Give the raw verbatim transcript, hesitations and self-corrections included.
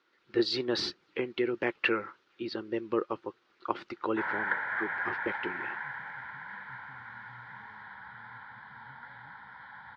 The genus Enterobacter is a member of, a, of the coliform group of bacteria.